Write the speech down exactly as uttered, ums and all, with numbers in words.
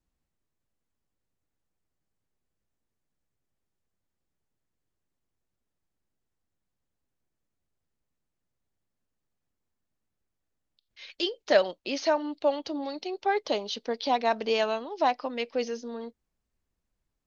Então, isso é um ponto muito importante, porque a Gabriela não vai comer coisas muito